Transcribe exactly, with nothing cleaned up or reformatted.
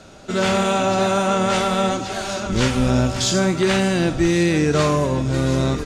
ببخش اگه بیراه